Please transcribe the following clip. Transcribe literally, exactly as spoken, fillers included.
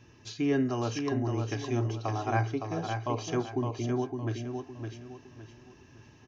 Beneficien de les comunicacions telegràfiques pel seu contingut més.